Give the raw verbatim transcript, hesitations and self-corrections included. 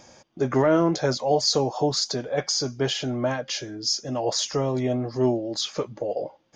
The ground has also hosted exhibition matches in Australian rules football.